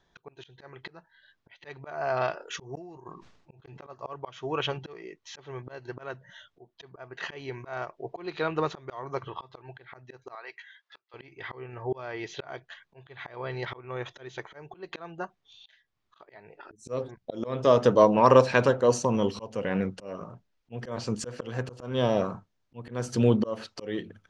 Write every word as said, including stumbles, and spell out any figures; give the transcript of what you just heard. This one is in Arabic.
كنت عشان تعمل كده محتاج بقى شهور، ممكن ثلاث او اربع شهور عشان ت- تسافر من بلد لبلد، وبتبقى بتخيم بقى، وكل الكلام ده مثلا بيعرضك للخطر. ممكن حد يطلع عليك في الطريق يحاول ان هو يسرقك، ممكن حيوان يحاول ان هو يفترسك، فاهم كل الكلام ده خ- يعني. بالظبط، اللي هو انت هتبقى معرض حياتك اصلا للخطر، يعني انت ممكن عشان تسافر لحتة تانية ممكن ناس تموت بقى في الطريق.